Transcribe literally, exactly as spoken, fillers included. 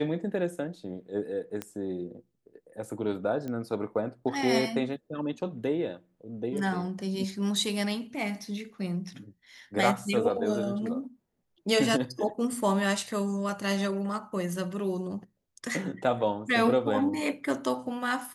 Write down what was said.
muito interessante é, é, esse, essa curiosidade, né, sobre o coentro, porque tem É, gente que realmente odeia, odeia, odeia. não, tem gente que não chega nem perto de coentro. Mas Graças a eu Deus a gente gosta. amo. E eu já tô com fome, eu acho que eu vou atrás de alguma coisa, Bruno, Tá bom, pra sem eu problema. comer, porque eu tô com uma